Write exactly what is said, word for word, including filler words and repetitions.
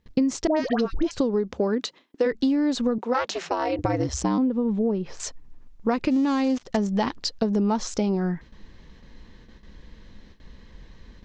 Instead of a pistol report, their ears were gratified by the sound of a voice, recognized as that of the mustanger.